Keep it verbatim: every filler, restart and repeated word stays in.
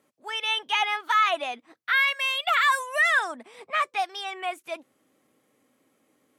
We didn't get invited. I mean, how rude! Not that me and Mister